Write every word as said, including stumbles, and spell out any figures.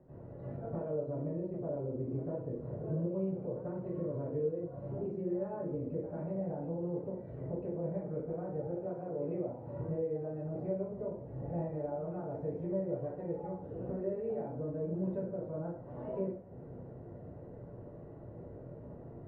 para los armenios y para los visitantes. Muy importante que nos ayude, y si ve a alguien que está generando un hurto, porque por ejemplo el tema ayer de Plaza de Bolívar, eh, la denuncia del hurto la generaron a las seis y media, o sea que el hecho fue de día, donde hay muchas personas que